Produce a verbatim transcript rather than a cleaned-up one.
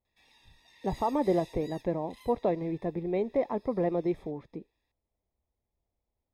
La fama della tela, però, portò inevitabilmente al problema dei furti.